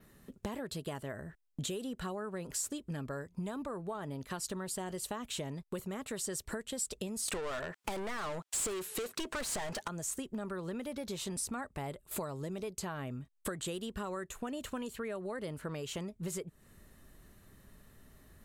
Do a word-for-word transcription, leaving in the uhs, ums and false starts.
better together. J D Power ranks Sleep Number number one in customer satisfaction with mattresses purchased in-store. And now, save fifty percent on the Sleep Number Limited Edition Smart Bed for a limited time. For J D Power twenty twenty-three award information, visit